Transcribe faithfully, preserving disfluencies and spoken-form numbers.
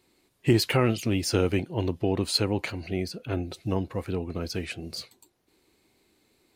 He is currently serving on the board of several companies and non-profit organizations.